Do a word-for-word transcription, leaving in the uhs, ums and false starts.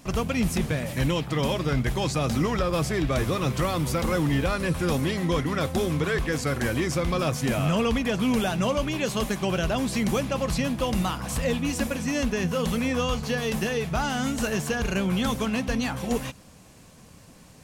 Príncipe. En otro orden de cosas, Lula da Silva y Donald Trump se reunirán este domingo en una cumbre que se realiza en Malasia. No lo mires, Lula, no lo mires o te cobrará un cincuenta por ciento más. El vicepresidente de Estados Unidos, J D Vance, se reunió con Netanyahu